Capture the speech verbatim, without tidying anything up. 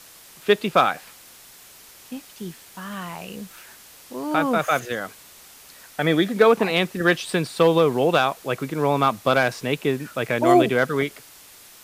fifty-five. fifty-five. five five five zero. I mean, we could go with an Anthony Richardson solo rolled out. Like, we can roll him out butt-ass naked like I normally Ooh. do every week.